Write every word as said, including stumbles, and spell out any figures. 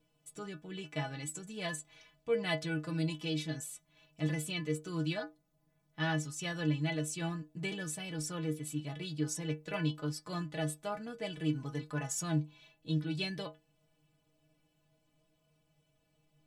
Estudio publicado en estos días por Nature Communications. El reciente estudio ha asociado la inhalación de los aerosoles de cigarrillos electrónicos con trastorno del ritmo del corazón, incluyendo